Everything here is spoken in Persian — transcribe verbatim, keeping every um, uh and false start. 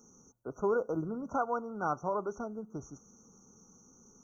به طور علمی میتوانیم مرزها را بسنجیم که